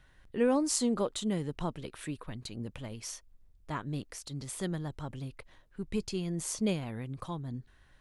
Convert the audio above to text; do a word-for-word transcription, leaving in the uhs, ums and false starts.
Laurent soon got to know the public frequenting the place, that mixed and dissimilar public who pity and sneer in common.